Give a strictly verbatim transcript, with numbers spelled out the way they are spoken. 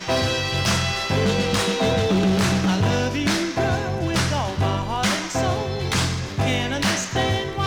I love you, girl, with all my heart and soul. Can't understand why